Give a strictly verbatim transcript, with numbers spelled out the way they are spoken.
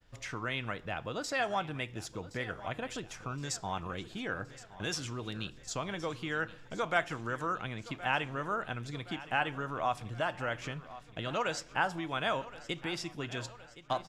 terrain right there. But let's say I wanted to make this go bigger. I could actually turn this on right here, and this is really neat. So I'm going to go here, I go back to river, I'm going to keep adding river, and I'm just going to keep adding river off into that direction. And you'll notice, as we went out, it basically just up